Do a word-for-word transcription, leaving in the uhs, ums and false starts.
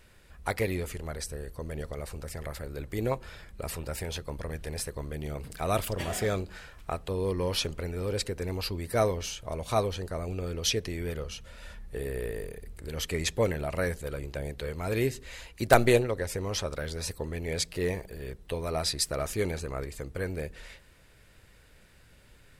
ha querido firmar este convenio con la Fundación Rafael del Pino. La Fundación se compromete en este convenio a dar formación a todos los emprendedores que tenemos ubicados, alojados en cada uno de los siete viveros eh, de los que dispone la red del Ayuntamiento de Madrid, y también lo que hacemos a través de este convenio es que eh, todas las instalaciones de Madrid Emprende